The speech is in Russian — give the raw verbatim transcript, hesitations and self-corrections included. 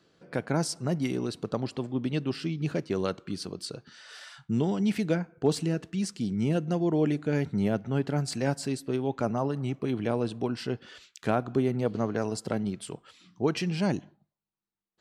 Как раз надеялась, потому что в глубине души не хотела отписываться. Но нифига, после отписки ни одного ролика, ни одной трансляции с твоего канала не появлялось больше, как бы я ни обновляла страницу. Очень жаль.